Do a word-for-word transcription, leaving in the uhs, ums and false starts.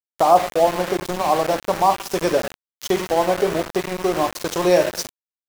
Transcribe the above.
তার ফরম্যাটের জন্য আলাদা একটা মার্কস থেকে দেয়, সেই ফরম্যাটে মুখ থেকে কিন্তু ওই মার্কসটা চলে যাচ্ছে।